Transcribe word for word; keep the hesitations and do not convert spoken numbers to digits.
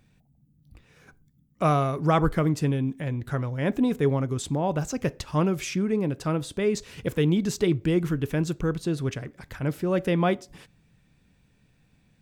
Uh, Robert Covington and, and Carmelo Anthony, if they want to go small, that's like a ton of shooting and a ton of space. If they need to stay big for defensive purposes, which I, I kind of feel like they might,